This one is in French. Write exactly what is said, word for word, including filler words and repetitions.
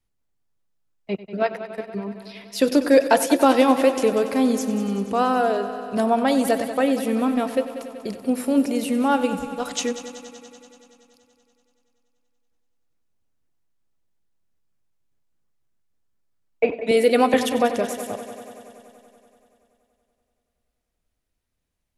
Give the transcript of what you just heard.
Exactement. Surtout que, à ce qui paraît, en fait, les requins, ils sont pas. euh, Normalement, ils attaquent pas les humains, mais en fait, ils confondent les humains avec des tortues. Des éléments perturbateurs, c'est ça.